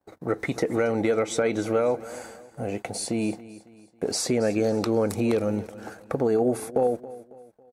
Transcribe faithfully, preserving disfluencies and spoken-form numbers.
repeat it round the other side as well. As you can see, the same again going here on probably all, all